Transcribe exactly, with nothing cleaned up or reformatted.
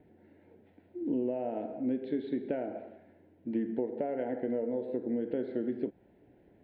la necessità di portare anche nella nostra comunità il servizio